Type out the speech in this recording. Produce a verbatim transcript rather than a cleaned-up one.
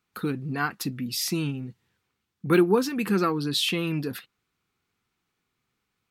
could not to be seen, but it wasn't because I was ashamed of